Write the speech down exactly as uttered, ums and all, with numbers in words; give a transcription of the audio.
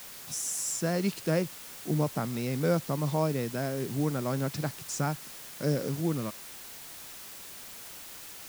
masse rykter om at de i møter med Hareide, Horneland har trekt seg. Uh, Horneland